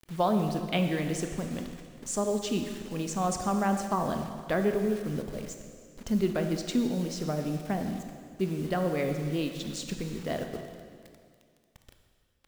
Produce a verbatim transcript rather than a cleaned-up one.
Volumes of anger and disappointment. The subtle chief, when he saw his comrades fallen, darted away from the place, attended by his two only surviving friends, leaving the Delawares engaged in stripping the dead of them.